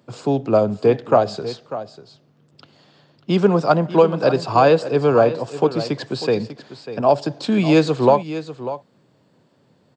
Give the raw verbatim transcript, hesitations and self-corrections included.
a full-blown debt crisis. Even with unemployment at its highest ever rate of forty-six percent, and after two years of lockdown,